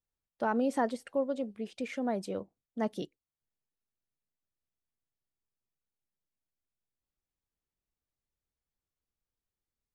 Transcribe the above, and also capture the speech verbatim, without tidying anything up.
তো আমি সাজেস্ট করবো যে বৃষ্টির সময় যেও, নাকি?